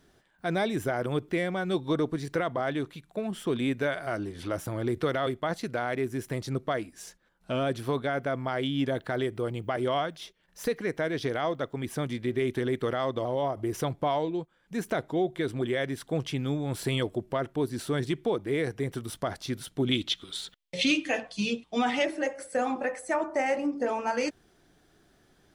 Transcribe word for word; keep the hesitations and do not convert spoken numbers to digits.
analisaram o tema no grupo de trabalho que consolida a legislação eleitoral e partidária existente no país. A advogada Maíra Caledoni Baiode, secretária-geral da Comissão de Direito Eleitoral da O A B São Paulo, destacou que as mulheres continuam sem ocupar posições de poder dentro dos partidos políticos. Fica aqui uma reflexão para que se altere, então, na lei